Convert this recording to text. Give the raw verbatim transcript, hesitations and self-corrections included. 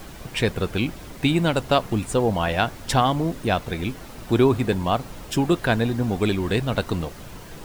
ക്ഷേത്രത്തിൽ തീനടത്ത ഉത്സവമായ ഝാമു യാത്രയിൽ പുരോഹിതന്മാർ ചുടുകനലിനു മുകളിലൂടെ നടക്കുന്നു.